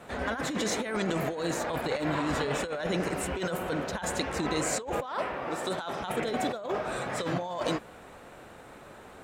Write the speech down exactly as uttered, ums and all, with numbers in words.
I'm actually just hearing the voice of the end user, so I think it's been a fantastic two days so far. We still have half a day to go, so more in